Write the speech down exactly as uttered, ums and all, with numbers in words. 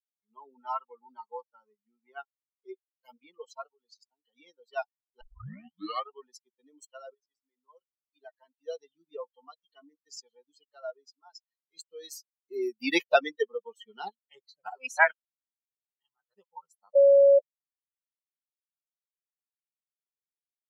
¿no? Un árbol, una gota de lluvia, eh, también los árboles están cayendo. O sea, la cantidad de árboles que tenemos cada vez es menor y la cantidad de lluvia automáticamente se reduce cada vez más. Esto es eh, directamente proporcional. Avisar.